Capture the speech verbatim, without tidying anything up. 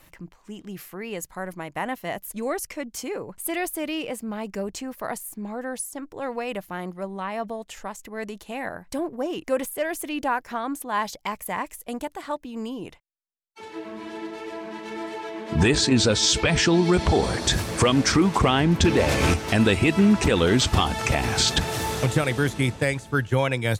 completely free as part of my benefits, yours could too. Sittercity is my go-to for a smarter, simpler way to find reliable, trustworthy care. Don't wait. Go to sittercity.com slash XX and get the help you need. This is a special report from True Crime Today and the Hidden Killers podcast. Well, Tony Brueski, thanks for joining us.